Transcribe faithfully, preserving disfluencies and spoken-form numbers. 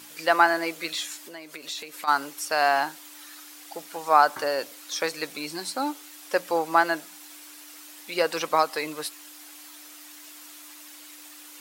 Для мене найбільш, найбільший фан – це купувати щось для бізнесу. Типу, в мене є дуже багато інвестицій.